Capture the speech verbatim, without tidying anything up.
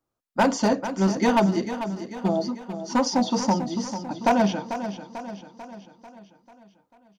vingt-sept Los Garabiers, onze, cinq cent soixante-dix à Tallaja.